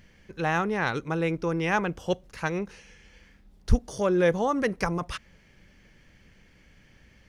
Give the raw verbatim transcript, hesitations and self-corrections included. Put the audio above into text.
แล้วเนี่ยมะเร็งตัวนี้มันพบทั้งทุกคนเลยเพราะว่ามันเป็นกรรมพันธุ์